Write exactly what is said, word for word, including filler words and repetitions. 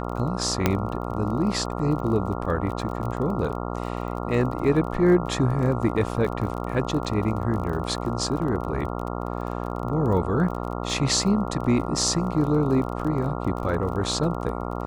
Alice seemed the least able of the party to control it, and it appeared to have the effect of agitating her nerves considerably. Moreover, she seemed to be singularly preoccupied over something,